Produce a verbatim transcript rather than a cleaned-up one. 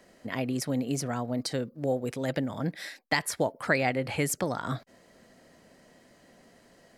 In the eighties, when Israel went to war with Lebanon, that's what created Hezbollah.